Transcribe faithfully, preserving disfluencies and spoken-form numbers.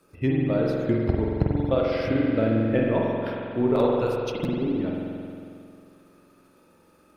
Hinweis für Purpura Schönlein Henoch oder auch das Chikungunya.